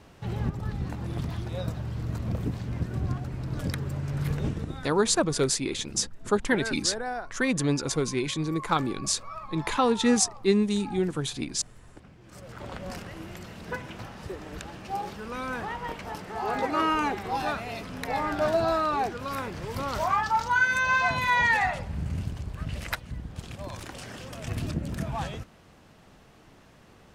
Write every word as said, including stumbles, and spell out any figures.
There were sub-associations, fraternities, tradesmen's associations in the communes, and colleges in the universities.